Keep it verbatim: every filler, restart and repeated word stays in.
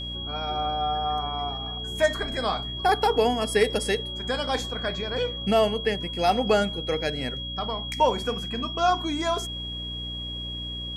Uh, cento e quarenta e nove. Tá, tá bom, aceito, aceito. Você tem um negócio de trocar dinheiro aí? Não, não tenho, tem que ir lá no banco trocar dinheiro. Tá bom. Bom, estamos aqui no banco e eu...